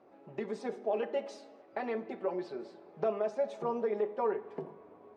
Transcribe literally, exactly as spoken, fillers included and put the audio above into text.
divisive politics and empty promises. The message from the electorate